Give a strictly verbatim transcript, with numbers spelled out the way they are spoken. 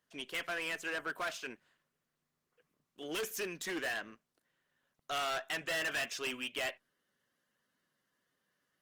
and you can't find the answer to every question, listen to them. Uh, and then eventually we get